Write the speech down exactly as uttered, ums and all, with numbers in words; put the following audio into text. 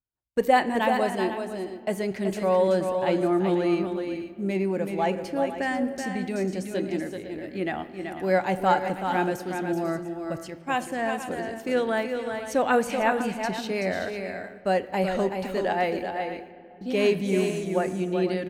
But that meant I wasn't, wasn't as in control as I normally maybe would have liked to have been, to be doing just an interview, you know, where I thought the premise was more, what's your process, what does it feel like? So I was happy to share, but I hoped that I gave you what you needed